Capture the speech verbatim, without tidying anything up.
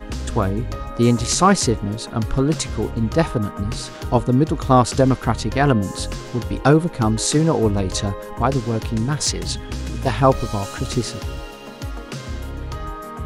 way, the indecisiveness and political indefiniteness of the middle-class democratic elements would be overcome sooner or later by the working masses with the help of our criticism.